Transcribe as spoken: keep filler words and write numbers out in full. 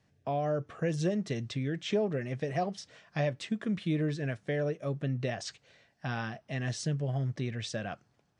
are presented to your children. If it helps, I have two computers and a fairly open desk uh, and a simple home theater setup.